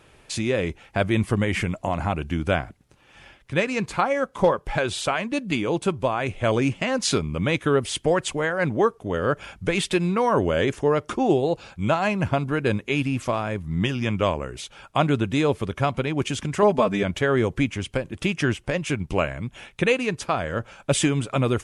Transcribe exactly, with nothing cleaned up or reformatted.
C A have information on how to do that. Canadian Tire Corp has signed a deal to buy Helly Hansen, the maker of sportswear and workwear based in Norway, for a cool nine hundred eighty-five million dollars. Under the deal for the company, which is controlled by the Ontario Teachers Pension Plan, Canadian Tire assumes another